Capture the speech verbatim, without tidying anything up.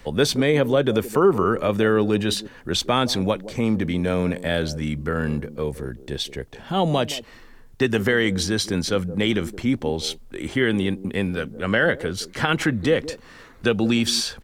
Well, this may have led to the fervor of their religious response in what came to be known as the Burned Over District. How much did the very existence of Native peoples here in the in the Americas contradict the beliefs